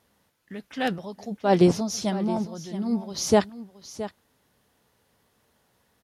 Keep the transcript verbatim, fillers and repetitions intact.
Le club regroupa les anciens membres de nombreux cercles.